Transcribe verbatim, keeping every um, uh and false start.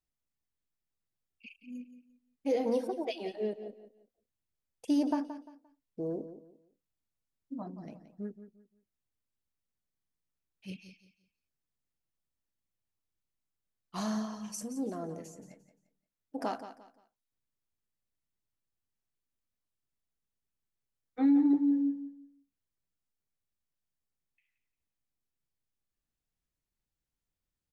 え、じゃあ日本でいうティーバッグはない。うん、えー、ああ、そうなんですね。なんか、うーん。